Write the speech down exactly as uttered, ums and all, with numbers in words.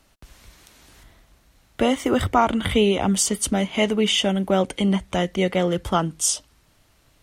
Beth yw eich barn chi am sut mae heddweision yn gweld unedau diogelu plant?